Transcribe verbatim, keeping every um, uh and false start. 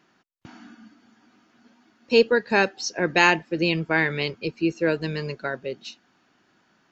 Paper cups are bad for the environment if you throw them in the garbage.